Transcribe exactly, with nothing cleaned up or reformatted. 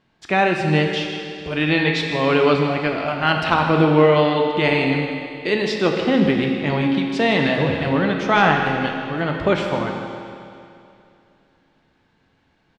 It's got its niche, but it didn't explode. It wasn't like a, an on top of the world game. And it still can be, and we keep saying that, and we're going to try, damn it. We're going to push for it.